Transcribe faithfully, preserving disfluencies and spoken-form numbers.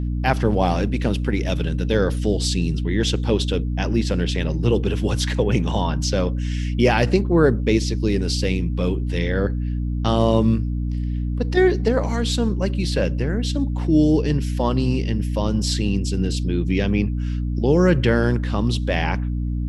after a while, it becomes pretty evident that there are full scenes where you're supposed to at least understand a little bit of what's going on. So yeah, I think we're basically in the same boat there. Um, but there, there are some, like you said, there are some cool and funny and fun scenes in this movie. I mean, Laura Dern comes back